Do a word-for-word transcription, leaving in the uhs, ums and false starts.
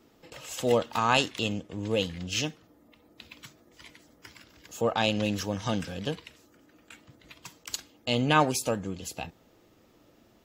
for I in range, for I in range one hundred, and now we start Druid Spam.